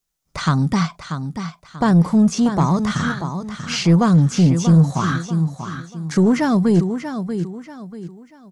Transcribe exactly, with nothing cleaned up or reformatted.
唐代，唐代，半空积宝塔，十望尽精华，竹绕为竹绕为竹绕为竹绕。